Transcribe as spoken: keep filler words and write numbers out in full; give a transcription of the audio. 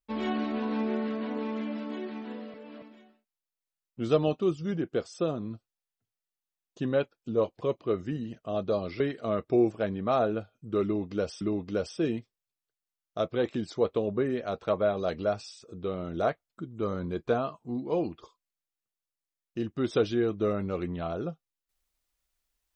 Nous avons tous vu des personnes qui mettent leur propre vie en danger à un pauvre animal de l'eau glace, l'eau glacée, après qu'il soit tombé à travers la glace d'un lac, d'un étang ou autre. Il peut s'agir d'un orignal,